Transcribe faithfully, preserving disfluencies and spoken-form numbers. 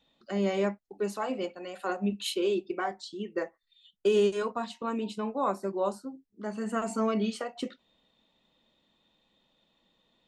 Aí, aí o pessoal inventa, né? Fala milkshake, batida. Eu, particularmente, não gosto. Eu gosto da sensação ali, já, tipo,